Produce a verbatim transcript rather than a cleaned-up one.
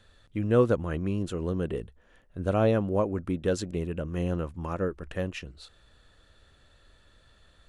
You know that my means are limited, and that I am what would be designated a man of moderate pretensions.